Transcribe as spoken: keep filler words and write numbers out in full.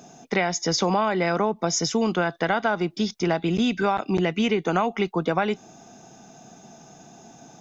Eritreast ja Somaalia Euroopasse suundujate rada viib tihti läbi Liibüa, mille piirid on auklikud ja valitud